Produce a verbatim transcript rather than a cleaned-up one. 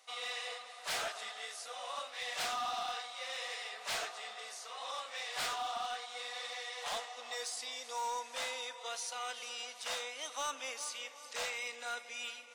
मजलिसों में आइए, मजलिसों में आइए, अपने सीनों में बसा लीजिए गमे सिद्दे नबी।